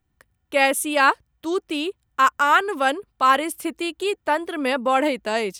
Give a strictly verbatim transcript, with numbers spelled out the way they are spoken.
Cassia, तूती आ आन वन पारिस्थितिकी तन्त्रमे बढ़ैत अछि।